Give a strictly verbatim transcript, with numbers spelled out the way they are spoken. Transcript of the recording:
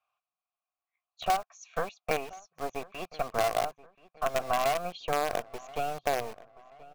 Chalk's first base was a beach umbrella on the Miami shore of Biscayne Bay.